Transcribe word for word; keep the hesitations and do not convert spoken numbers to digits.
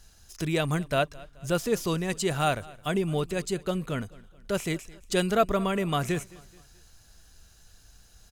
स्त्रिया म्हणतात, जसे सोन्याचे हार आणि मोत्याचे कंकण, तसेच चंद्राप्रमाणे माझे